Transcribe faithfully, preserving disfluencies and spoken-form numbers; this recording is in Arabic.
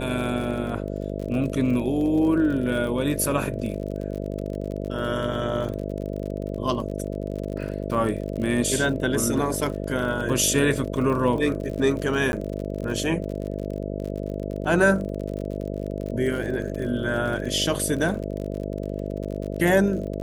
آه ممكن نقول آه وليد صلاح الدين. آه غلط. طيب ماشي كده انت لسه ناقصك آه خش لي في الكلور الرابع. اتنين, اتنين كمان. ماشي. انا بي... الشخص ده كان